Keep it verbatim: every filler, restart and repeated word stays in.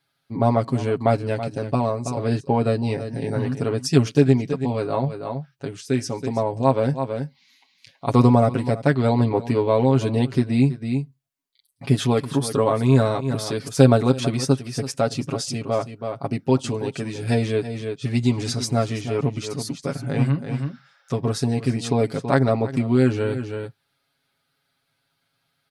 mám akože mať nejaký ten balans a vedieť povedať nie na niektoré veci. Už vtedy mi to povedal, tak už vtedy som to mal v hlave. A toto ma napríklad tak veľmi motivovalo, že niekedy, keď človek frustrovaný a proste chce mať lepšie výsledky, tak stačí proste iba, aby počul niekedy, že hej, že, že vidím, že sa snažíš, že robíš to super. Hej. To proste niekedy človeka tak namotivuje, že